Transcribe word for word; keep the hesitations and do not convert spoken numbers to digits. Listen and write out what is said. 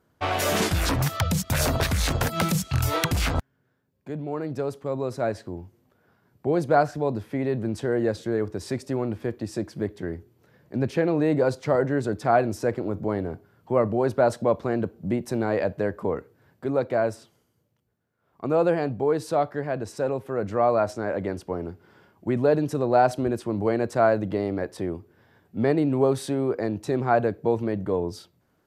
Good morning, Dos Pueblos High School. Boys basketball defeated Ventura yesterday with a sixty-one to fifty-six victory. In the Channel League, us Chargers are tied in second with Buena, who our boys basketball plan to beat tonight at their court. Good luck, guys. On the other hand, boys soccer had to settle for a draw last night against Buena. We led into the last minutes when Buena tied the game at two. Manny Nwosu and Tim Hajduk both made goals.